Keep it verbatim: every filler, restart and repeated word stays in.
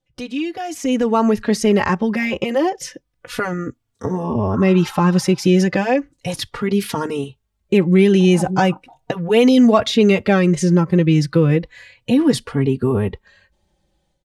Did you guys see the one with Christina Applegate in it from oh, maybe five or six years ago? It's pretty funny. It really is. I went in watching it going, this is not going to be as good. It was pretty good.